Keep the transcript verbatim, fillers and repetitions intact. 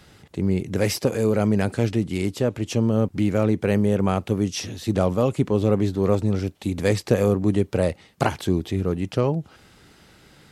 tými dvesto eurami na každé dieťa, pričom bývalý premiér Matovič si dal veľký pozor, aby zdôraznil, že tých dvesto eur bude pre pracujúcich rodičov.